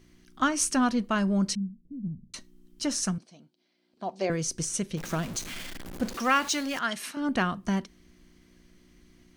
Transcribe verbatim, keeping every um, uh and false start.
I started by wanting just something, not very specific, right? But gradually I found out that